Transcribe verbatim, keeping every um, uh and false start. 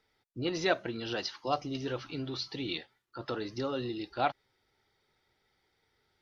Нельзя принижать вклад лидеров индустрии, которые сделали лекарства